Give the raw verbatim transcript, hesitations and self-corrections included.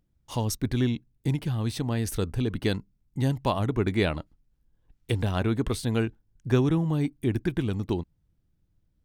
ഹോസ്പിറ്റലിൽ എനിക്ക് ആവശ്യമായ ശ്രദ്ധ ലഭിക്കാൻ ഞാൻ പാടുപെടുകയാണ്, എന്റെ ആരോഗ്യപ്രശ്നങ്ങൾ ഗൗരവമായി എടുത്തിട്ടില്ലെന്ന് തോന്നുന്നു.